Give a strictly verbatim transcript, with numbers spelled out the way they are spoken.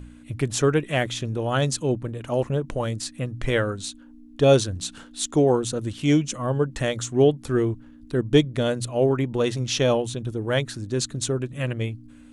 In concerted action, the lines opened at alternate points in pairs. Dozens, scores of the huge armored tanks rolled through, their big guns already blazing shells into the ranks of the disconcerted enemy.